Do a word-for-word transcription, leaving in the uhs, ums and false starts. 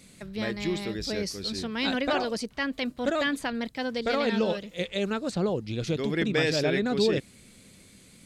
Avviene, ma è giusto che questo, sia così. Insomma, io eh, non ricordo però, così tanta importanza però, al mercato degli però allenatori. Però è, è una cosa logica, cioè dovrebbe tu prima essere cioè, l'allenatore così.